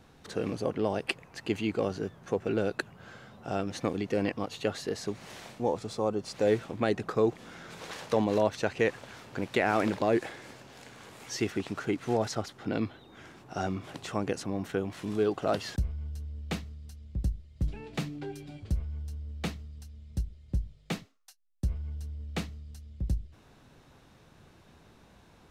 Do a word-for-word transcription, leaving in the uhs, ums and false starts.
Terms I'd like to give you guys a proper look. Um, it's not really doing it much justice. So what I've decided to do, I've made the call, donned my life jacket, I'm going to get out in the boat, see if we can creep right up on them, um, and try and get some on film from real close.